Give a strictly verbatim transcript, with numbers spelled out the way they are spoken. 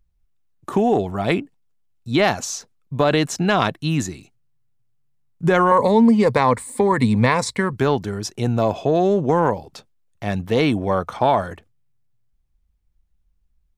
Cool, right? Yes, but it's not easy. There are only about forty master builders in the whole world, and they work hard.